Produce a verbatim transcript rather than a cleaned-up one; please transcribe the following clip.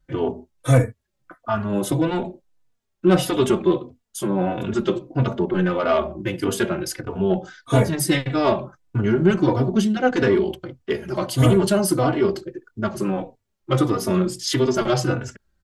ど、はい。あの、そこの、まあ、人とちょっと、その、ずっとコンタクトを取りながら勉強してたんですけども、そはい。の先生が、ニュルンベルクは外国人だらけだよとか言って、だから君にもはい。チャンスがあるよとか言って、なんかその、まあ、ちょっとその仕事探してたんです